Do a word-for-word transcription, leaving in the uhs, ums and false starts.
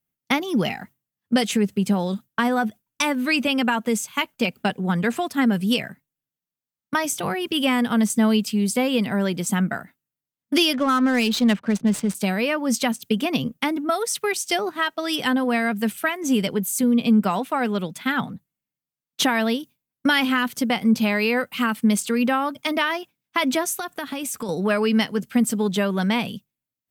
anywhere. But truth be told, I love everything about this hectic but wonderful time of year. My story began on a snowy Tuesday in early December. The agglomeration of Christmas hysteria was just beginning, and most were still happily unaware of the frenzy that would soon engulf our little town. Charlie, my half-Tibetan terrier, half-mystery dog, and I had just left the high school where we met with Principal Joe LeMay.